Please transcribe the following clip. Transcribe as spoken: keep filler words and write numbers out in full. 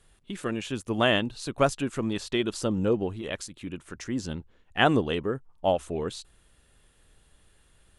He furnishes the land, sequestered from the estate of some noble he executed for treason, and the labor, all force.